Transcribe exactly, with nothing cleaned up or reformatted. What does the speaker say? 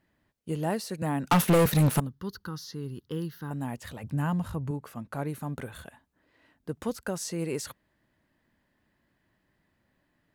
Je luistert naar een aflevering van de podcastserie Eva naar het gelijknamige boek van Carrie van Brugge. De podcastserie is